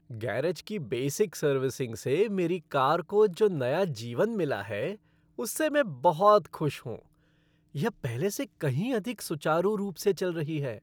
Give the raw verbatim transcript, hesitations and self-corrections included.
Garage की basic servicing से मेरी कार को जो नया जीवन मिला है, उससे मैं बहुत खुश हूँ। यह पहले से कहीं अधिक सुचारू रूप से चल रही है।